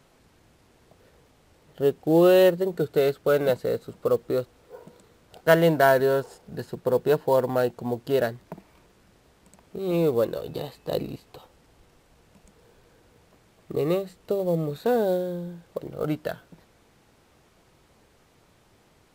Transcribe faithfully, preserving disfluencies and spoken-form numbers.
Recuerden que ustedes pueden hacer sus propios calendarios de su propia forma y como quieran. Y bueno, ya está listo. En esto vamos a... Bueno, ahorita